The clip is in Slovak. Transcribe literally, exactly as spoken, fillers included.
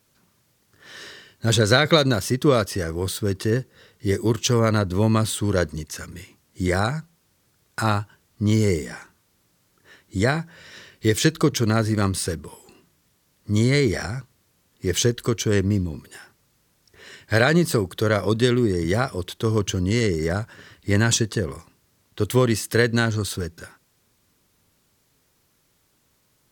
Naša základná situácia vo svete je určovaná dvoma súradnicami. Ja a nie ja. Ja je všetko, čo nazývam sebou. Nie ja je všetko, čo je mimo mňa. Hranicou, ktorá oddeluje ja od toho, čo nie je ja, je naše telo. To tvorí stred nášho sveta.